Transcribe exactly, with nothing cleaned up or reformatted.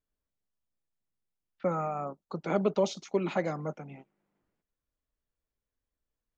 فكنت بحب التوسط في كل حاجه عامه يعني.